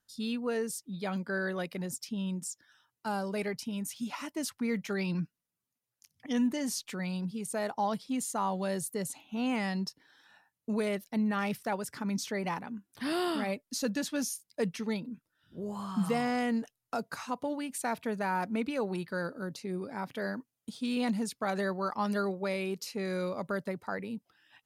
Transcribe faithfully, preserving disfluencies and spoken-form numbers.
he was younger, like in his teens, uh, later teens, he had this weird dream. In this dream, he said all he saw was this hand with a knife that was coming straight at him. Right? So this was a dream. Wow. Then a couple weeks after that, maybe a week or, or two after, he and his brother were on their way to a birthday party.